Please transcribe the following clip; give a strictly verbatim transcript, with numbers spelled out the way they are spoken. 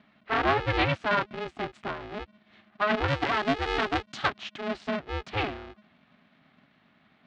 However they saw me since then, I would have added another touch to a certain tale.